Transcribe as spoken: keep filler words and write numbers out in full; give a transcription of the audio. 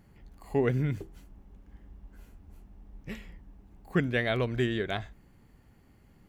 คุณคุณยังอารมณ์ดีอยู่นะ